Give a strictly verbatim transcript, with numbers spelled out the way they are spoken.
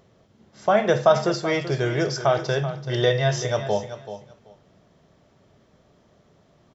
Find the fastest way to The Ritz-Carlton, Millenia, Singapore.